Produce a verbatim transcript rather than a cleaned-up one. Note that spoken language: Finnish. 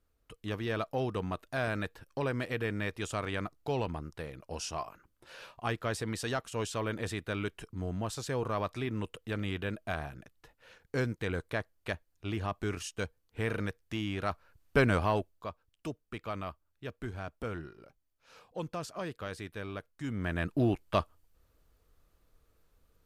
ja vielä oudommat äänet olemme edenneet jo sarjan kolmanteen osaan. Aikaisemmissa jaksoissa olen esitellyt muun muassa seuraavat linnut ja niiden äänet. Öntelökäkkä, lihapyrstö, hernetiira, pönöhaukka, tuppikana ja pyhä pöllö. On taas aika esitellä kymmenen uutta